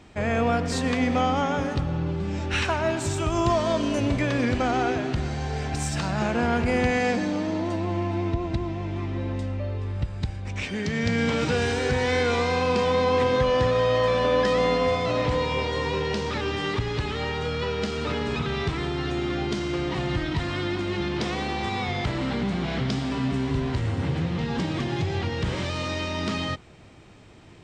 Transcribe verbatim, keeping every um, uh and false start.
해왔지만 할 수 없는 그 말 사랑해요 그대여